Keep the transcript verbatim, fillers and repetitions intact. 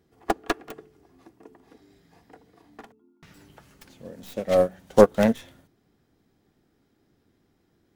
So we're going to set our torque wrench.